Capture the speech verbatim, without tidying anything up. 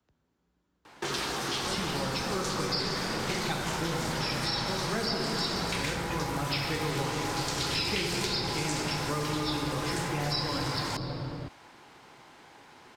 Residents, damaged roads and electric gas lines.